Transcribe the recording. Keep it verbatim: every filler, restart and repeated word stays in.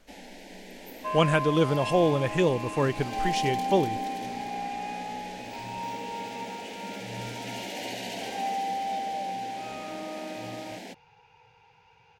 One had to live in a hole in a hill before he could appreciate fully.